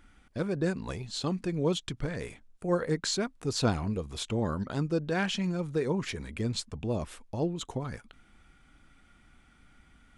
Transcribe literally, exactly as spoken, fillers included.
Evidently something was to pay, for except the sound of the storm and the dashing of the ocean against the bluff, all was quiet.